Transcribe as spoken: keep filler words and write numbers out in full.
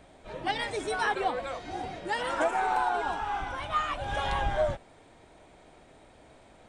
¡La grandísima Mario! ¡La grandísima Mario!